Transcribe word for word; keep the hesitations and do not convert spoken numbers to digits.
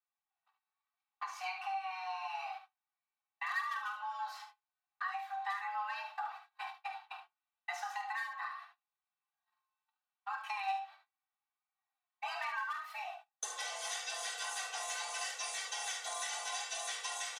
Así es que, nada, vamos a disfrutar el momento. De eso se trata. Ok. Dímelo, Mafe.